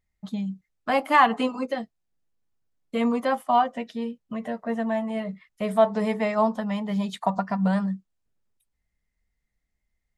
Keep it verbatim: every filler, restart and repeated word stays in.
aqui. Mas, cara, tem muita, tem muita foto aqui, muita coisa maneira. Tem foto do Réveillon também, da gente em Copacabana.